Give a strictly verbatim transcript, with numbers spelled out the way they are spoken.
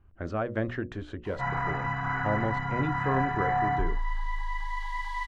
As I ventured to suggest before, almost any firm grip will do.